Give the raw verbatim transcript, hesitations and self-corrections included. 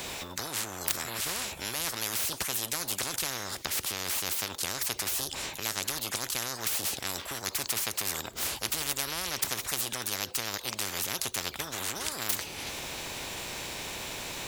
Bonjour, maire mais aussi président du Grand Cahors, parce que C F M Cahors c'est aussi la radio du Grand Cahors aussi, on couvre toute cette zone. Et puis évidemment notre président directeur Hugues de Vezin qui est avec nous, bonjour.